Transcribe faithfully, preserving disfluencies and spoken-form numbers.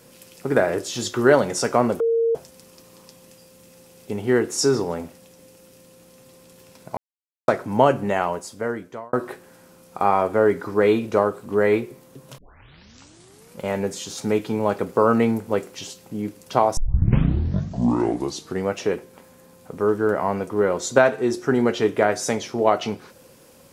Look at that, it's just grilling. It's like on the... You can hear it sizzling. It's like mud now. It's very dark, uh, very gray, dark gray. And it's just making like a burning, like just you toss grill. That's pretty much it. A burger on the grill. So that is pretty much it, guys. Thanks for watching.